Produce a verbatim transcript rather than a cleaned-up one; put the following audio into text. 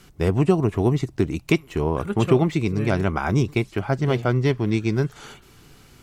내부적으로 조금씩들 있겠죠. 그렇죠. 뭐 조금씩 있는 네. 게 아니라 많이 있겠죠. 하지만 네. 현재 분위기는